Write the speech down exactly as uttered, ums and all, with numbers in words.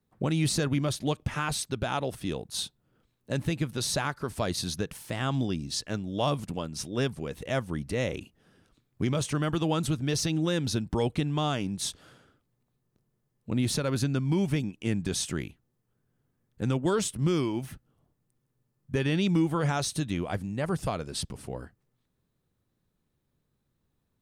One of you said we must look past the battlefields and think of the sacrifices that families and loved ones live with every day. We must remember the ones with missing limbs and broken minds. One of you said I was in the moving industry. And the worst move that any mover has to do, I've never thought of this before.